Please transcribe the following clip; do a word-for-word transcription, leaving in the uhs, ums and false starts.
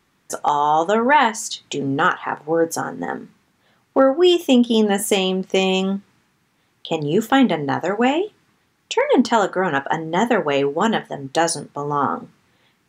All the rest do not have words on them. Were we thinking the same thing? Can you find another way? Turn and tell a grown-up another way one of them doesn't belong.